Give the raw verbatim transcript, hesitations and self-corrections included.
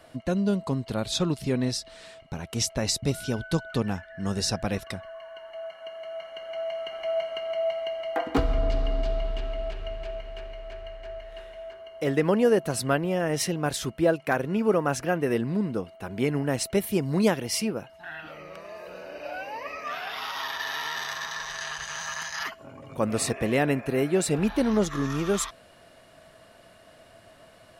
intentando encontrar soluciones para que esta especie autóctona no desaparezca. El demonio de Tasmania es el marsupial carnívoro más grande del mundo, también una especie muy agresiva. Cuando se pelean entre ellos emiten unos gruñidos